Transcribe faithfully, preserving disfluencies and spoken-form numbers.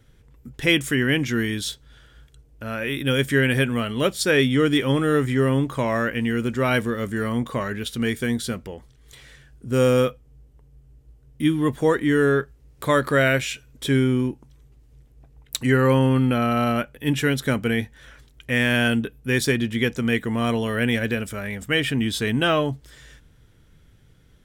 paid for your injuries, uh, you know, if you're in a hit and run. Let's say you're the owner of your own car and you're the driver of your own car, just to make things simple. The you report your car crash to your own uh, insurance company, and they say, did you get the make or model or any identifying information? You say no.